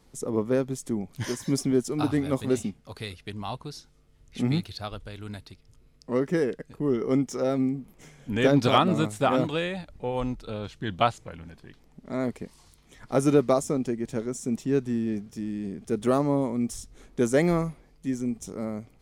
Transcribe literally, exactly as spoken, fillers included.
Aber wer bist du? Das müssen wir jetzt unbedingt Ach, noch wissen. Ich? Okay, ich bin Markus. Ich spiele mhm. Gitarre bei Lunatic. Okay, cool. Und ähm, nebendran sitzt der ja. André und äh, spielt Bass bei Lunatic. Ah, okay. Also der Basser und der Gitarrist sind hier, die, die, der Drummer und der Sänger, die sind äh,